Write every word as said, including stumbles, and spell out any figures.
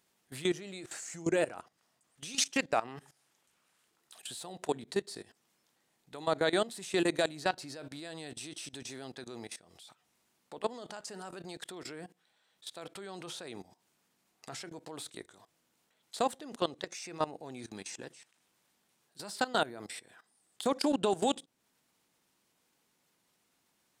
wierzyli w Führera. Dziś czytam, że są politycy domagający się legalizacji zabijania dzieci do dziewiątego miesiąca. Podobno tacy nawet niektórzy startują do Sejmu, naszego polskiego. Co w tym kontekście mam o nich myśleć? Zastanawiam się, co czuł dowódca